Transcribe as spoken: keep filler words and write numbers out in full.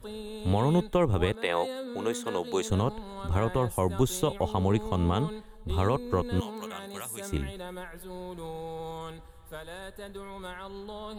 মৰণোত্তৰভাৱে তেওঁক ঊনৈছশ নব্বৈ চনত ভাৰতৰ সৰ্বোচ্চ অসামৰিক সন্মান ভাৰত ৰত্ন প্ৰদান কৰা হৈছিল।